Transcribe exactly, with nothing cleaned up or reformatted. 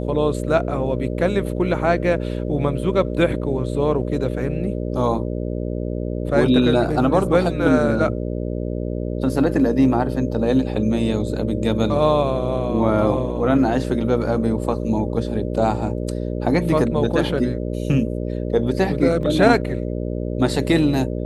وخلاص، لا هو بيتكلم في كل حاجة وممزوجة بضحك وهزار وكده، فاهمني؟ اه. فانت وال... كان انا برضو بالنسبة احب لنا لا. المسلسلات القديمة، عارف انت، ليالي الحلمية وذئاب الجبل و... اه اه ولن اعيش في جلباب ابي وفاطمة والكشري بتاعها. الحاجات دي كانت فاطمة بتحكي وكشري كانت بتحكي وده كل مشاكل. مشاكلنا